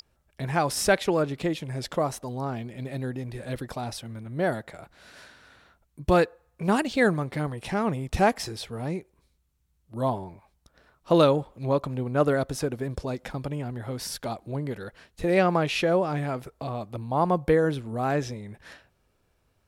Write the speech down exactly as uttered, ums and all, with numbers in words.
and how sexual education has crossed the line and entered into every classroom in America. But not here in Montgomery County, Texas, right? Wrong. Hello, and welcome to another episode of Impolite Company. I'm your host, Scott Wingerter. Today on my show, I have uh, the Mama Bears Rising